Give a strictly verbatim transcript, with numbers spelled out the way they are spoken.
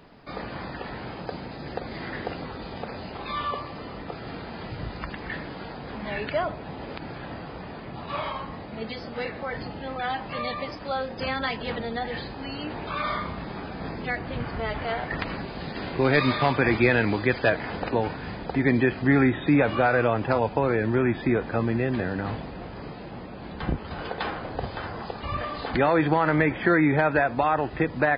And there you go. I just wait for it to fill up, and if it slows down, I give it another squeeze, start things back up. Go ahead and pump it again, and we'll get that flow. You can just really see, I've got it on telephoto, and really see it coming in there now. You always want to make sure you have that bottle tipped back